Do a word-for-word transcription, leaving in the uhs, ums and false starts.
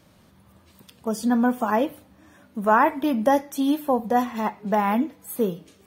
Question number five. What did the chief of the band say?